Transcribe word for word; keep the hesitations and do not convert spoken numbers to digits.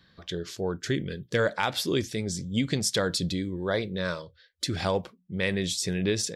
for treatment. There are absolutely things that you can start to do right now to help manage tinnitus